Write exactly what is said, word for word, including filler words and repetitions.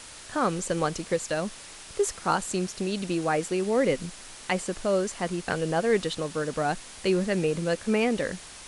"Come," said Monte Cristo, "this cross seems to me to be wisely awarded. I suppose, had he found another additional vertebra, they would have made him a commander."